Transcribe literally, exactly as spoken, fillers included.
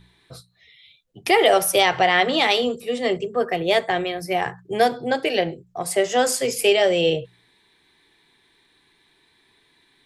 Y claro, o sea, para mí ahí influye en el tiempo de calidad también, o sea, no, no te lo, o sea, yo soy cero de